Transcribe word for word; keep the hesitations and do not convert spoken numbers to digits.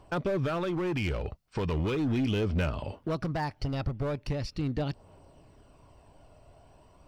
Napa Valley Radio, for the way we live now. Welcome back to Napa Broadcasting.